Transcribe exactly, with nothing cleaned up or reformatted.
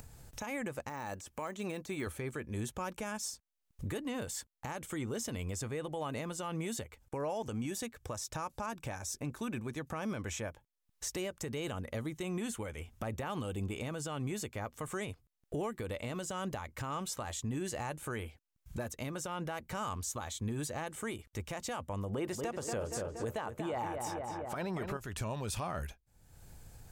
Tired of ads barging into your favorite news podcasts? Good news. Ad-free listening is available on Amazon Music for all the music plus top podcasts included with your Prime membership. Stay up to date on everything newsworthy by downloading the Amazon Music app for free or go to amazon.com slash news ad free. That's amazon.com slash news ad free to catch up on the latest, latest episodes, episodes without, without the ads. ads. Finding your perfect home was hard,